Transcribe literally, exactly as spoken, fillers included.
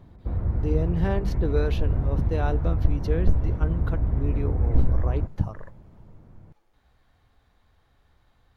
The enhanced version of the album features the uncut video of "Right Thur".